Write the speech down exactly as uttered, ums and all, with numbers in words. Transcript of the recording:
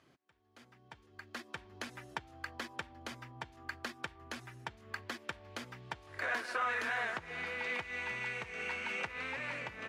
Que soy de